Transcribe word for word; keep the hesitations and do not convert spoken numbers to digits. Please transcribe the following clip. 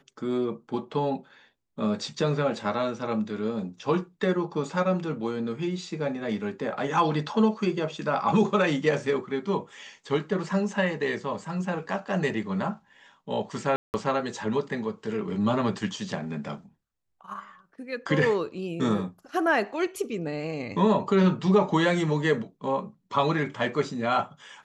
그 보통 어, 직장 생활 잘하는 사람들은 절대로 그 사람들 모여있는 회의 시간이나 이럴 때, 아, 야, 우리 터놓고 얘기합시다. 아무거나 얘기하세요. 그래도 절대로 상사에 대해서 상사를 깎아내리거나, 어, 그 사, 그 사람이 잘못된 것들을 웬만하면 들추지 않는다고. 아, 그게 그래, 또 이 응. 하나의 꿀팁이네. 어, 그래서 누가 고양이 목에, 어, 방울이를 달 것이냐.